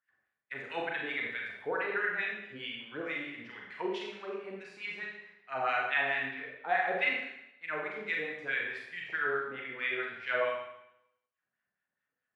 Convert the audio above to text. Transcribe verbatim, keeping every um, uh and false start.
is open to being a defensive coordinator again. He really enjoyed coaching late in the season. Uh, and I, I think, you know, we can get into his future maybe later in the show.